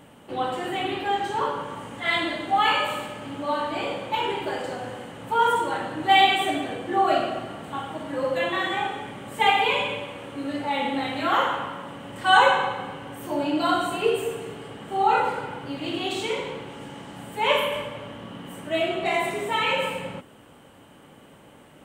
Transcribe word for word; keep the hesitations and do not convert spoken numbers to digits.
What is agriculture and the points involved in agriculture? First one, very simple, plowing. आपको plow करना है. Second, you will add manure. Third, sowing of seeds. Fourth, irrigation. Fifth, spraying pesticides.